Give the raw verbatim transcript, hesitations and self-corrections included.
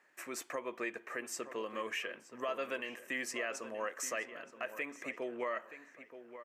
was probably the principal emotion, rather than enthusiasm or excitement. I think people were